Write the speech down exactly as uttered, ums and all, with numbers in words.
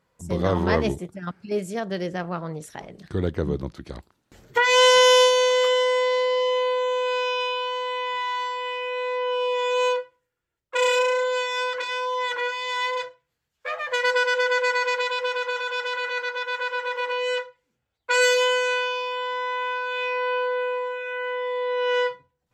C'est Bravo normal et c'était un plaisir de les avoir en Israël. Que la cavode en tout cas.